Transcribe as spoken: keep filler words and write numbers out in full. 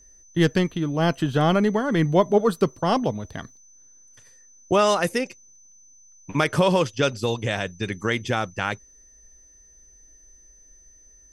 Do you think he latches on anywhere? I mean, what, what was the problem with him? Well, I think my co-host Judd Zulgad did a great job documenting